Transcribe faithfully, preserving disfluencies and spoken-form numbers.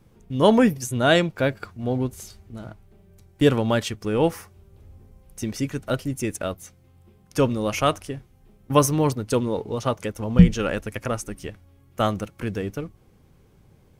Но мы знаем, как могут на первом матче плей-офф Team Secret отлететь от темной лошадки. Возможно, темная лошадка этого мейджора это как раз таки Thunder Predator.